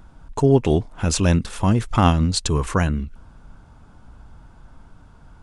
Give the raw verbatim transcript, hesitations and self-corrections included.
Caudle has lent five pounds to a friend.